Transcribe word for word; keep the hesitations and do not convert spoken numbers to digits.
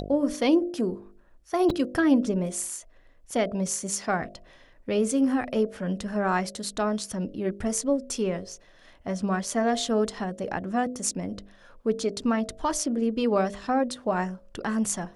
Oh, thank you. Thank you kindly, miss, said Missus Hurt, raising her apron to her eyes to staunch some irrepressible tears, as Marcella showed her the advertisement, which it might possibly be worth her while to answer.